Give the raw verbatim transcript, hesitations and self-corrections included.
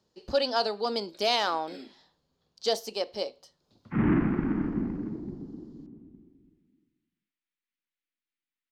putting other women down just to get picked.